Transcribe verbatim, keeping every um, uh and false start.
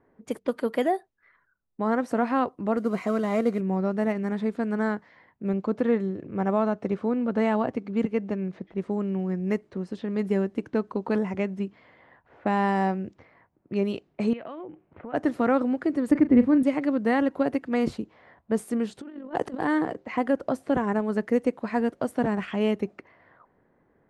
تيك توك وكده. ما انا بصراحه برضو بحاول اعالج الموضوع ده، لان انا شايفه ان انا من كتر ال- ما انا بقعد على التليفون بضيع وقت كبير جدا في التليفون والنت والسوشيال ميديا والتيك توك وكل الحاجات دي. ف يعني هي اه في وقت الفراغ ممكن تمسكي التليفون، دي حاجه بتضيع لك وقتك ماشي، بس مش طول الوقت بقى حاجه تاثر على مذاكرتك وحاجه تاثر على حياتك.